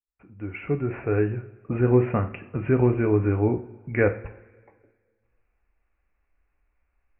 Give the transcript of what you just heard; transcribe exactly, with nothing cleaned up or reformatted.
de Chaudefeuille, zéro cinq zéro zéro zéro Gap.